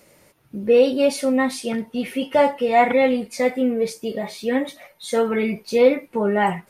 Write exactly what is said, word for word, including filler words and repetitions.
Bell és una científica que ha realitzat investigacions sobre el gel polar.